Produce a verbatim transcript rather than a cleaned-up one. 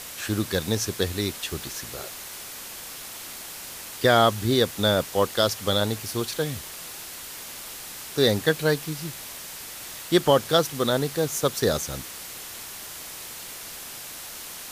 شروع کرنے سے پہلے ایک چھوٹی سی بات، کیا آپ بھی اپنا پوڈ کاسٹ بنانے کی سوچ رہے ہیں؟ تو اینکر ٹرائی کیجیے۔ یہ پوڈ کاسٹ بنانے کا سب سے آسان